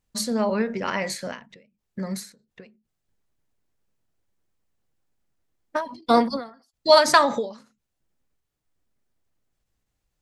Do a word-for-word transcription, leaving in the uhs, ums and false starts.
是的，我是比较爱吃辣，对，能吃，对。啊，不能不能，说了上火。